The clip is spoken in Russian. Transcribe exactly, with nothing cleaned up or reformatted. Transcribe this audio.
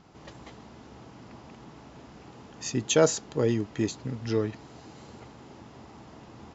сейчас спою песню джой